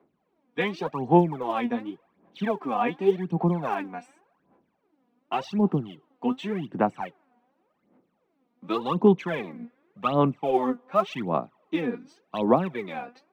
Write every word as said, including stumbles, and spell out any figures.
電車とホームの間に広く空いているところがあります。足元にご注意ください。The local train bound for Kashiwa is arriving at